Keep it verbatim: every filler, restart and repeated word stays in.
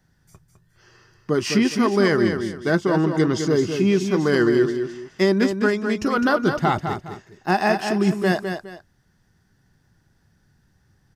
But she's hilarious. That's all I'm going to say. She is hilarious. And this brings me to another topic. I actually found...